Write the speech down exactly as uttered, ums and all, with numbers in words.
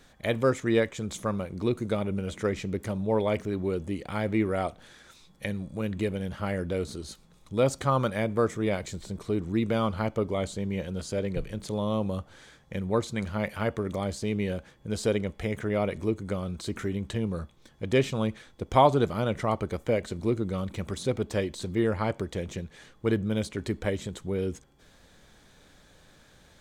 Adverse reactions from a glucagon administration become more likely with the I V route and when given in higher doses. Less common adverse reactions include rebound hypoglycemia in the setting of insulinoma and worsening hy- hyperglycemia in the setting of pancreatic glucagon-secreting tumor. Additionally, the positive inotropic effects of glucagon can precipitate severe hypertension when administered to patients with